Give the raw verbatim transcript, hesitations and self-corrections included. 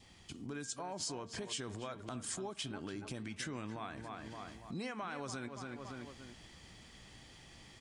but it's also a picture of what, unfortunately, can be true in life. Nehemiah was an